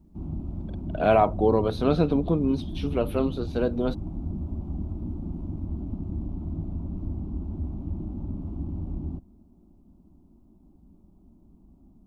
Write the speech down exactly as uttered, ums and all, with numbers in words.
العب كوره. بس مثلا انت ممكن الناس بتشوف الافلام والمسلسلات دي مثلا.